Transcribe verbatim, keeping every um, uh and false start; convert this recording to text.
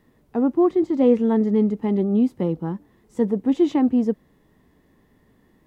A report in today's London Independent newspaper said the British M Ps